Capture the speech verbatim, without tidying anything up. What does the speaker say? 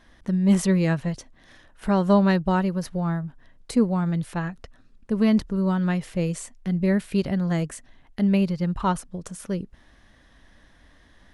The misery of it! For although my body was warm, too warm in fact, the wind blew on my face and bare feet and legs and made it impossible to sleep.